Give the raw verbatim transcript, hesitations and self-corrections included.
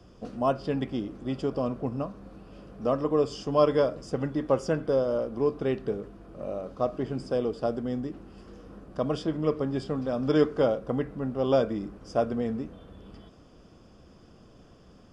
March ఎండ్కి reach అవుతాం అనుకుంటున్నాం. దాంట్లో కూడా సుమారుగా seventy percent growth rate corporation స్థాయిలో సాధ్యమైంది. కమర్షియల్ వింగ్లో పనిచేసినటువంటి అందరి యొక్క కమిట్మెంట్ వల్ల అది సాధ్యమైంది.